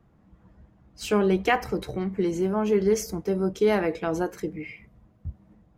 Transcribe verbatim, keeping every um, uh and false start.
Sur les quatre trompes, les évangélistes sont évoqués avec leurs attributs.